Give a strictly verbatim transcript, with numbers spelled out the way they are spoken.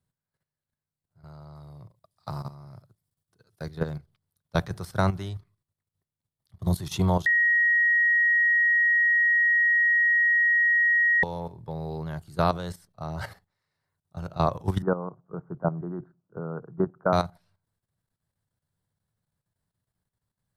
A takže takéto srandy. Potom si všimol, že bol nejaký záves a, a, a uvidel proste tam dedeč, detka